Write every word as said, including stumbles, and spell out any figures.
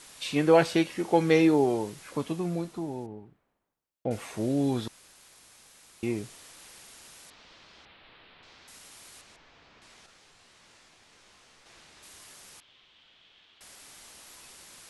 Assistindo, eu achei que ficou meio... Ficou tudo muito confuso. E...